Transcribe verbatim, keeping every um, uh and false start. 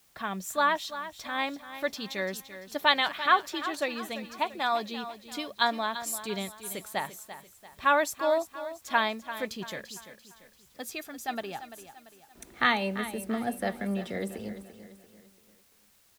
com slash time for teachers to find out how teachers are using technology to unlock student success. PowerSchool, time for teachers. Let's hear from somebody else. Hi, this is Melissa from New Jersey.